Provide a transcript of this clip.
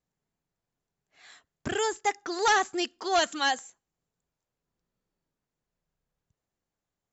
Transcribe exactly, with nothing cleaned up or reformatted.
просто классный космос